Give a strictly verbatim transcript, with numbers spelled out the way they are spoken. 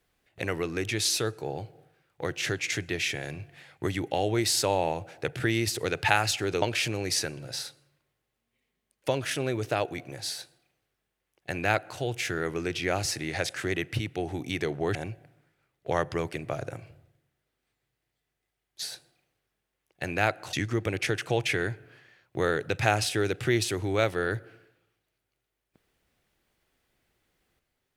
in a religious circle or church tradition where you always saw the priest or the pastor the functionally sinless, functionally without weakness. And that culture of religiosity has created people who either worship or are broken by them. And that you grew up in a church culture where the pastor or the priest or whoever